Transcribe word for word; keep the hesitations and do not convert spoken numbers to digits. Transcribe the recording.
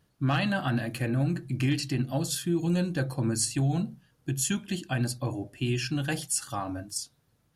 Meine Anerkennung gilt den Ausführungen der Kommission bezüglich eines europäischen Rechtsrahmens.